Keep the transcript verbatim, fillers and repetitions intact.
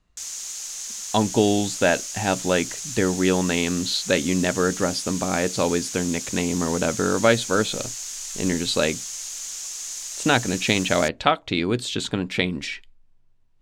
uncles that have like their real names that you never address them by. It's always their nickname or whatever, or vice versa. And you're just like, it's not going to change how I talk to you. It's just going to change